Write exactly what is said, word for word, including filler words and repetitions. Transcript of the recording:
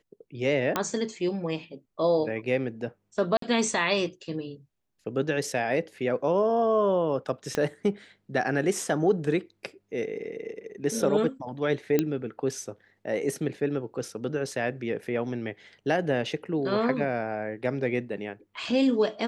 ياه. حصلت في يوم واحد. اه ده جامد ده. في بضع ساعات كمان. في بضع ساعات في يوم. اه طب تسألني ده انا لسه مدرك، آه، لسه رابط مم. موضوع الفيلم بالقصة، آه، اسم الفيلم بالقصة بضع ساعات بي- في يوم ما. لا ده شكله حاجة اه جامدة جدا يعني. حلو